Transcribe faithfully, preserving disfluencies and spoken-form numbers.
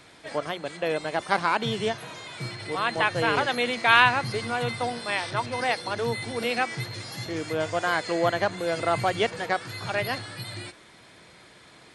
คนให้เหมือนเดิมนะครับคาถาดีเสียมาจากสหรัฐอเมริกาครับบินมาจนตรงแหม่น็อกยกแรกมาดูคู่นี้ครับชื่อเมืองก็น่ากลัวนะครับเมืองราฟาเยตนะครับอะไรนะ